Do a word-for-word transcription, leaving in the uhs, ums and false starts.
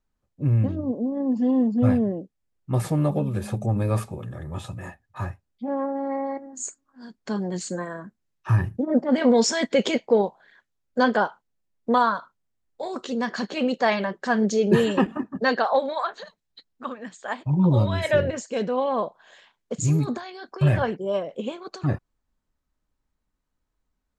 ううん、ん、うん、はい。うん。まあ、そんなことでそこを目指すことになりましたね。はい。へえ、そうだったんですね。はい。なんかでも、そうやって結構、なんか、まあ、大きな賭けみたいな感じに、なんか思わごめんなさい。そうなん思えですよ。るんですけど、え、その意味大学以はい。外で、英語とはい。